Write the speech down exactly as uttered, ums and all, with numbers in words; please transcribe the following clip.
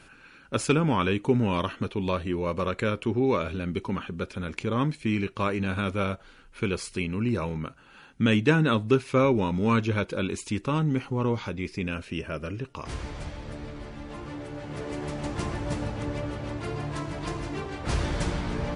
السلام عليكم ورحمة الله وبركاته، وأهلا بكم أحبتنا الكرام في لقائنا هذا فلسطين اليوم. ميدان الضفة ومواجهة الاستيطان محور حديثنا في هذا اللقاء.